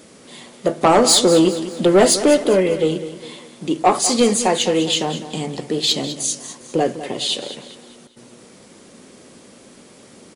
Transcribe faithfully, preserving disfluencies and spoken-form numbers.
The pulse rate, the respiratory rate, the oxygen saturation, and the patient's blood pressure.